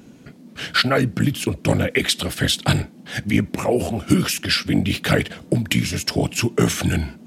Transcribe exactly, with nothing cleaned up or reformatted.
Schnall Blitz und Donner extra fest an. Wir brauchen Höchstgeschwindigkeit, um dieses Tor zu öffnen.